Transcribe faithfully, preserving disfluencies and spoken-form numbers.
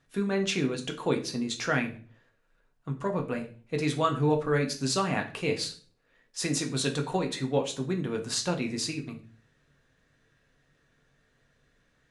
Fu Manchu has dacoits in his train, and probably it is one who operates the Zayat Kiss, since it was a dacoit who watched the window of the study this evening.